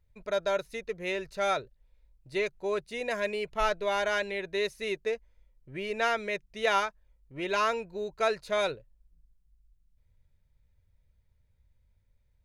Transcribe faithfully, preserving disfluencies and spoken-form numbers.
Film प्रदर्शित भेल छल, जे कोचीन हनीफा द्वारा निर्देशित वीणा मेत्तिया विलाङ्गुकल छल।